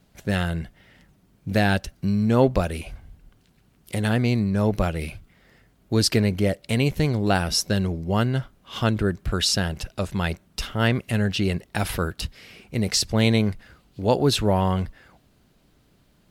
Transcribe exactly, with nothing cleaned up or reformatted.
then that nobody, and I mean nobody, was going to get anything less than one hundred percent of my time, energy, and effort in explaining what was wrong,